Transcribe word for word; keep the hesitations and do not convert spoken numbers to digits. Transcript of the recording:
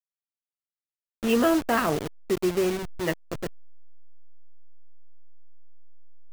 Dim ond awr sydd i fynd yn ystod y